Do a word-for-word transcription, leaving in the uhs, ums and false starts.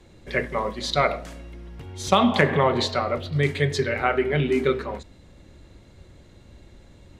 Technology startup. Some technology startups may consider having a legal counsel.